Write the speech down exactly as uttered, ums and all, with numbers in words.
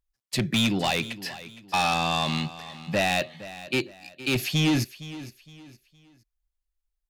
to be liked, um, that it, if he is